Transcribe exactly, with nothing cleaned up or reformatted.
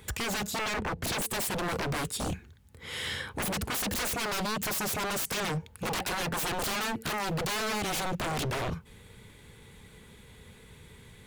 Také zatím mám po přes sedm obětí. U zbytku se přesně neví, co se s nimi stalo, kde a jak zemřeli, ani kde je režim pohřbil.